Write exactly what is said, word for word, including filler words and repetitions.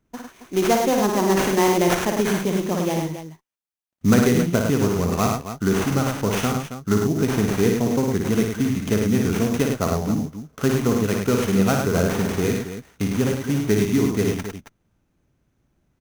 les affaires internationales et la stratégie territoriale. Magali Papé rejoindra, le six mars prochain, le groupe S N C F en tant que directrice du cabinet de Jean-Pierre Farandou, président-directeur général de la S N C F et directrice déléguée au territoire.